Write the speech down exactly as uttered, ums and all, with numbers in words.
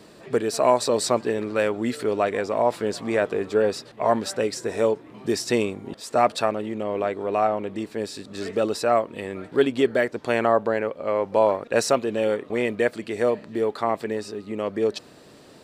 But it's also something that we feel like as an offense we have to address our mistakes to help this team. Stop trying to, you know, like rely on the defense to just bail us out and really get back to playing our brand of uh, ball. That's something that Wynn definitely can help build confidence, you know, build